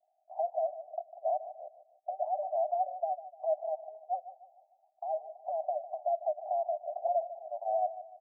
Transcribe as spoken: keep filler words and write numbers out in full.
hard to argue the opposite. And I don't know, I'm not in that breath. Here's what I extrapolate from that type of comment and what I've seen over the last